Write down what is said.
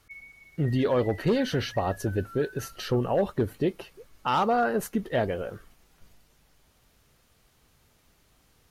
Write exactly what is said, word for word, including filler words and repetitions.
Die Europäische Schwarze Witwe ist schon auch giftig, aber es gibt Ärgere.